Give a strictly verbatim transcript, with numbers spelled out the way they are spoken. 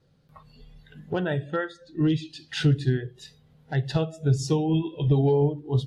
When I first reached true to it, I thought the soul of the world was